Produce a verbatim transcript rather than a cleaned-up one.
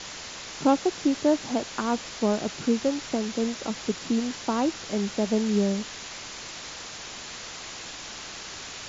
prosecutors had asked for a prison sentence of between five and seven years